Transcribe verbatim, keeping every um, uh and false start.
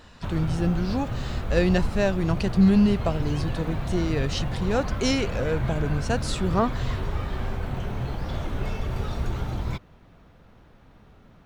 Une dizaine de jours, une affaire, une enquête menée par les autorités chypriotes et euh, par le Mossad sur un